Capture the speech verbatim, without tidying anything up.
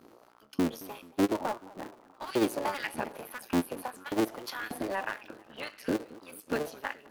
Tu sei buona. Hoy es una de las artistas francesas más escuchadas en la radio, YouTube y Spotify.